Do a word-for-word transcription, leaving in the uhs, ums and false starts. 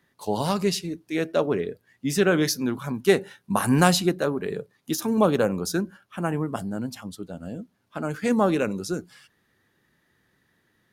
거하 계시겠다고 그래요. 이스라엘 백성들과 함께 만나시겠다고 그래요. 이 성막이라는 것은 하나님을 만나는 장소잖아요. 하나님 회막이라는 것은